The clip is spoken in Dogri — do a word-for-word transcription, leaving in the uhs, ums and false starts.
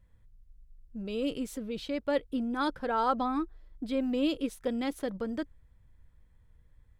में इस विशे पर इन्ना खराब आं जे में इस कन्नै सरबंधत